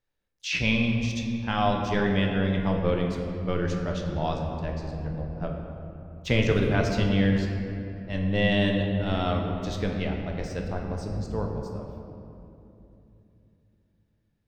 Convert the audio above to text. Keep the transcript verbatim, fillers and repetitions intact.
changed how gerrymandering and how voting, voter suppression laws in Texas in general have changed over the past ten years. And then uh, we're just gonna, yeah, like I said, talk about some historical stuff.